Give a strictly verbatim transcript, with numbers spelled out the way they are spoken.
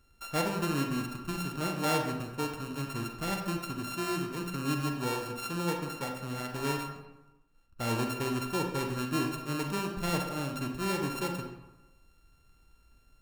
Having been reduced to pieces not larger than fourteen inches, passes to the series of intermediate rows of similar construction and operation, by which they were still further reduced, and again passed on to three other surfaces.